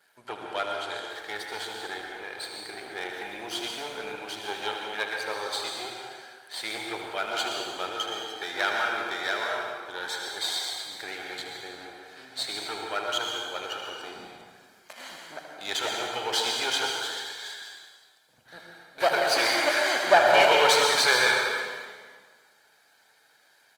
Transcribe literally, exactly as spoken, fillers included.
Preocuparnos, eh, es que esto es increíble, es increíble, que en ningún sitio, en ningún sitio, yo que mira que he estado en sitio, siguen preocupándose, preocupándose, te llaman y te llaman, pero es, es increíble, es increíble. Siguen preocupándose, preocupándose por ti. Y eso en muy pocos sitios es... Sí, en muy pocos sitios es...